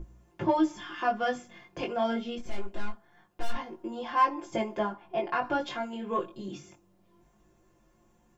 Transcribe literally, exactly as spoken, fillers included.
Post-Harvest Technology Center, Bayanihan Center, and Upper Changi Road East.